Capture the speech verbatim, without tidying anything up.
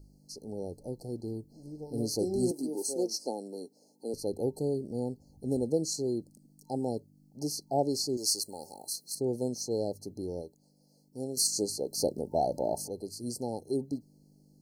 And we're like, okay, dude. And he's like, these people snitched on me. And it's like, okay, man. And then eventually, I'm like, this, obviously this is my house. So eventually I have to be like, man, it's just like setting the vibe off. Like, it's, he's not, it would be